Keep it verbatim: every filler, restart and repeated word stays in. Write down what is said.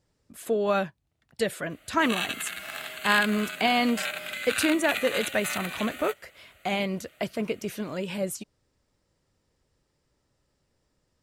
four different timelines. Um, and it turns out that it's based on a comic book, and I think it definitely has